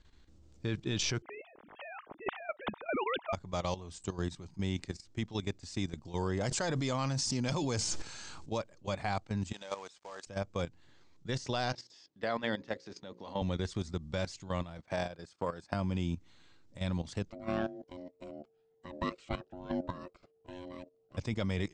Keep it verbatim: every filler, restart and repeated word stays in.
It, it shook. Talk about all those stories with me because people get to see the glory. I try to be honest, you know, with what what happens, you know, as far as that. But this last down there in Texas and Oklahoma, this was the best run I've had as far as how many animals hit the ground. I think I made it.